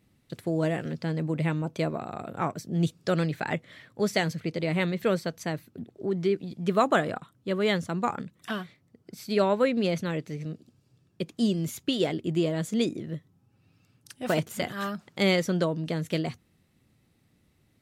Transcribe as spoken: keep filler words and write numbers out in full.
två åren, utan jag bodde hemma till jag var ja, nitton ungefär. Och sen så flyttade jag hemifrån så att så här, och det, det var bara jag. Jag var ju ensam barn. Ah. Så jag var ju mer snarare ett, liksom, ett inspel i deras liv jag på ett sätt. Ah. Eh, som de ganska lätt